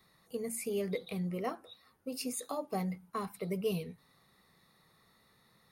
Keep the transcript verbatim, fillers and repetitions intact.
in a sealed envelope, which is opened after the game.